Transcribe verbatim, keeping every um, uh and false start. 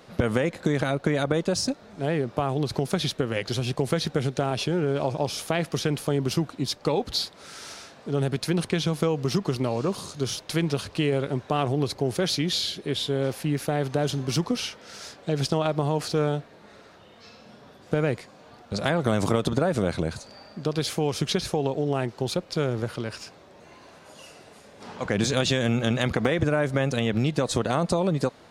Per week kun je, kun je A B testen? Nee, een paar honderd conversies per week. Dus als je conversiepercentage, als, als vijf procent van je bezoek iets koopt, dan heb je twintig keer zoveel bezoekers nodig. Dus twintig keer een paar honderd conversies is uh, vierduizend, vijfduizend bezoekers. Even snel uit mijn hoofd uh, per week. Dat is eigenlijk alleen voor grote bedrijven weggelegd. Dat is voor succesvolle online concepten uh, weggelegd. Oké, okay, dus als je een, een M K B-bedrijf bent en je hebt niet dat soort aantallen, niet dat